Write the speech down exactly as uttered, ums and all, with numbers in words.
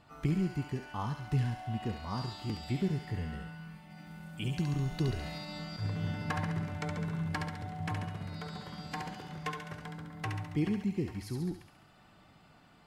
පෙරදිග ආධ්‍යාත්මික මාර්ගය විවර කරන ඉඳුරු දොර. පෙරදිග විසූ